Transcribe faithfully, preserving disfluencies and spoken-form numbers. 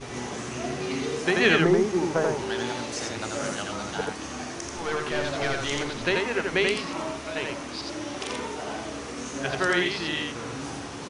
They did amazing things. Maybe I'm saying another number than that. They were casting out demons. They did amazing things. It's very easy